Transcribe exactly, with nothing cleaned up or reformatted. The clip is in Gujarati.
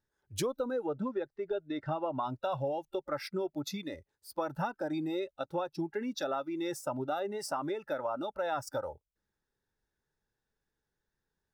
જો તમે વધુ વ્યક્તિગત દેખાવા માંગતા હોવ તો પ્રશ્નો પૂછીને, સ્પર્ધા કરીને અથવા ચૂંટણી ચલાવીને સમુદાયને સામેલ કરવાનો પ્રયાસ કરો.